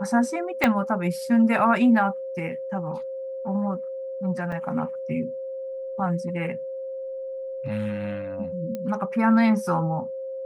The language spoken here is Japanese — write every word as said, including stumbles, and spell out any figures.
写真見ても多分一瞬で、あ、いいなって多分思うんじゃないかなっていう感じで、うーん。うん、なんかピアノ演奏も